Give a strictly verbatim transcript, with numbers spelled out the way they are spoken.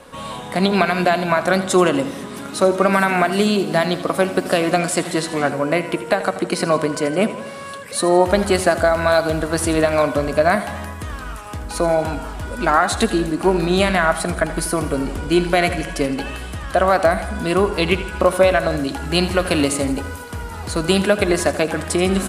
కానీ మనం దాన్ని మాత్రం చూడలేము. సో ఇప్పుడు మనం మళ్ళీ దాన్ని ప్రొఫైల్ పిక్ ఏ విధంగా set చేసుకోవాలనుకోండి, tick talk application open చేయండి. సో ఓపెన్ చేశాక మనకు ఇంటర్ఫేస్ ఈ విధంగా ఉంటుంది కదా. సో లాస్ట్కి మీకు మీ అనే ఆప్షన్ కనిపిస్తూ ఉంటుంది, దీనిపైన క్లిక్ చేయండి. తర్వాత మీరు ఎడిట్ ప్రొఫైల్ అని ఉంది, దీంట్లోకి వెళ్ళేసేయండి. సో దీంట్లోకి వెళ్ళేసాక ఇక్కడ చేంజ్